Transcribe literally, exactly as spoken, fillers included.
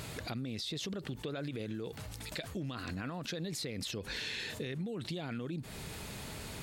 ammessi, e soprattutto a livello umana, no? Cioè nel senso, eh, molti hanno rim-